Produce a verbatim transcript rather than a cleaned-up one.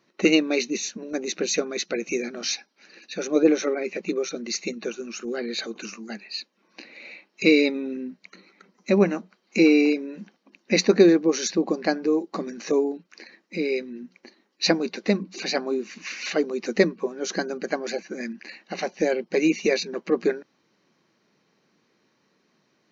teñen máis dis, unha dispersión máis parecida a nosa. O sea, os modelos organizativos son distintos de uns lugares a outros lugares. E, e bueno, e, isto que vos estou contando comenzou eh, xa moito tempo, xa moi, fai moito tempo. Nos cando empezamos a, a facer pericias no propio